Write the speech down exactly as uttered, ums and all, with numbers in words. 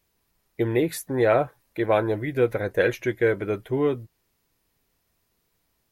Im nächsten Jahr gewann er wieder drei Teilstücke bei der Tour